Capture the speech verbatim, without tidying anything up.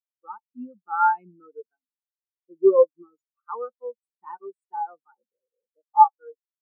brought to you by Motorvent, the world's most powerful saddle-style vibrator that offers